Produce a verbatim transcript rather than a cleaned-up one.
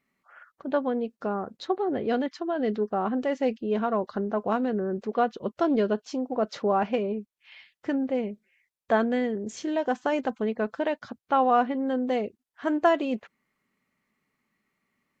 그러다 보니까 초반에, 연애 초반에 누가 한달세기 하러 간다고 하면은 누가, 어떤 여자친구가 좋아해. 근데 나는 신뢰가 쌓이다 보니까 그래, 갔다 와 했는데 한 달이